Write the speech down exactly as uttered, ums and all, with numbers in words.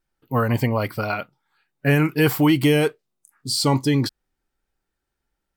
or anything like that. And if we get something